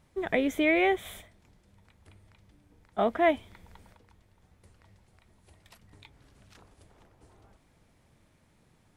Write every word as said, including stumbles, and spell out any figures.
Are you serious? Okay.